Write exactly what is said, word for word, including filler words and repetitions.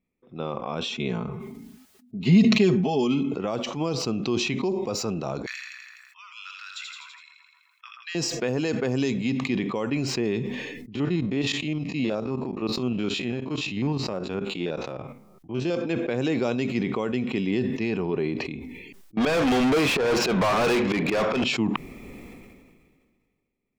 اپنا آشیاں۔ گیت کے بول راجکمار سنتوشی کو پسند آ گئے اور لتا جی کو بھی۔ اپنے اس پہلے پہلے گیت کی ریکارڈنگ سے جڑی بیش قیمتی یادوں کو پرسون جوشی نے کچھ یوں ساجھا کیا تھا: مجھے اپنے پہلے گانے کی ریکارڈنگ کے لیے دیر ہو رہی تھی۔ میں ممبئی شہر سے باہر ایک وگیاپن شوٹ